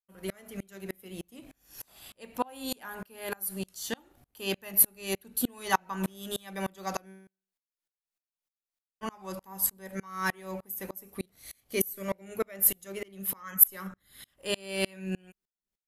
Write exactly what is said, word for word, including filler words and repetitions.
praticamente i miei giochi preferiti, e poi anche la Switch, che penso che tutti noi da bambini abbiamo giocato una volta a Super Mario, queste cose qui, che sono comunque penso i giochi dell'infanzia. E,